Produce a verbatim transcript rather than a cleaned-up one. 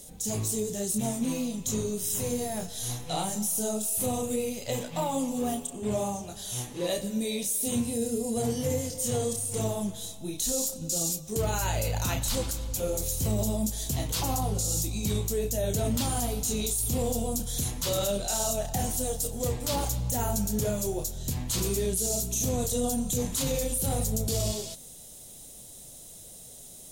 Text you, there's no need to fear. I'm so sorry it all went wrong. Let me sing you a little song. We took the bride, I took her form, and all of you prepared a mighty swarm. But our efforts were brought down low. Tears of joy turned to tears of woe.